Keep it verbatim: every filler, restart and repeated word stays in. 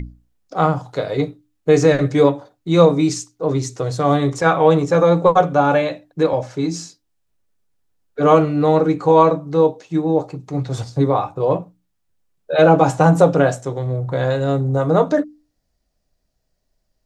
Ah, ok. Per esempio, io ho vis- ho visto, mi sono inizia- ho iniziato a guardare The Office, però non ricordo più a che punto sono arrivato. Era abbastanza presto comunque, eh, non, non per-